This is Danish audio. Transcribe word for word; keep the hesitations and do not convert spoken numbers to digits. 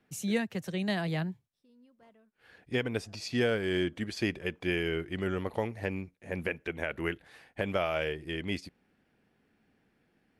Siger Katarina og Jan. Jamen altså, de siger øh, dybest set, at øh, Emmanuel Macron, han, han vandt den her duel. Han var øh, mest